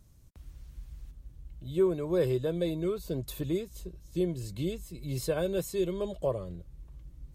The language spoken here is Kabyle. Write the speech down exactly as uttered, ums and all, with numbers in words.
Yiwen n wahil amaynut n teflit timezgit yesɛan asirem ameqqran.